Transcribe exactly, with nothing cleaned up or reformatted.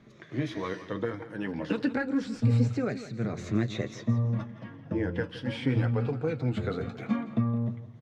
Весело, тогда они в Москве. Ну ты Прогрушинский фестиваль собирался начать. Нет, я посвящение, а потом поэтому сказать-то.